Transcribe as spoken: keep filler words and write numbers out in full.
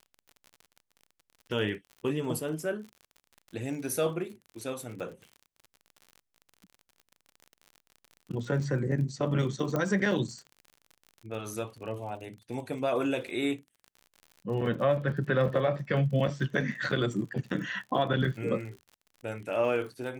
طيب قول لي مسلسل لهند صبري وسوسن بدر. مسلسل هند صبري وسوس عايز اتجوز. بالظبط، برافو عليك. كنت ممكن بقى اقول لك ايه. هو اه انت كنت لو طلعت كام ممثل تاني خلص. اقعد الف بقى. امم ده انت اه كنت لك